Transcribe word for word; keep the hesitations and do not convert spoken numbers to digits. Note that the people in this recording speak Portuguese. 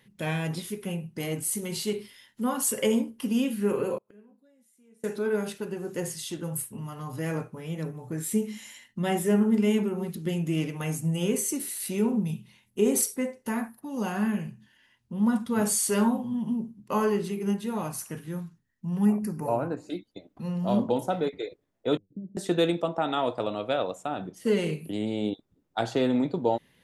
tá? De ficar em pé, de se mexer. Nossa, é incrível. Eu, eu não conhecia esse ator, eu acho que eu devo ter assistido um- uma novela com ele, alguma coisa assim, mas eu não me lembro muito bem dele. Mas nesse filme, espetacular. Uma atuação, um- um- olha, digna de Oscar, viu? Muito bom. Olha, chique. Ó, Uhum, bom saber que eu tinha assistido ele em Pantanal, aquela novela, sabe? sei. E achei ele muito bom.